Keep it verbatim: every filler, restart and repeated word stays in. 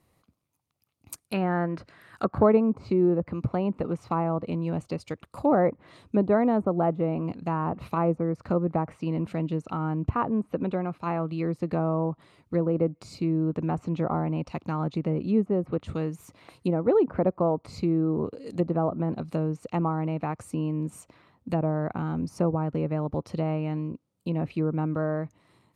And according to the complaint that was filed in U S District Court, Moderna is alleging that Pfizer's COVID vaccine infringes on patents that Moderna filed years ago related to the messenger R N A technology that it uses, which was, you know, really critical to the development of those mRNA vaccines that are um, so widely available today. And, you know, if you remember